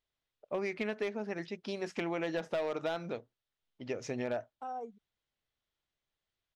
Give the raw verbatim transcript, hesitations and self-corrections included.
Obvio que no te dejo hacer el check-in, es que el vuelo ya está abordando. Y yo, señora, Ay,